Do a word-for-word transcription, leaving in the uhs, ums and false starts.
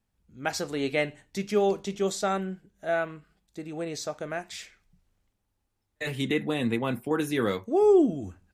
massively again. Did your did your son um, did he win his soccer match? Yeah, he did win. They won four to zero. Woo!